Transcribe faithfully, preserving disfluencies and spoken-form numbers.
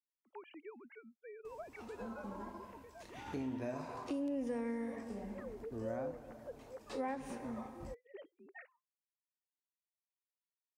In the in the ref ref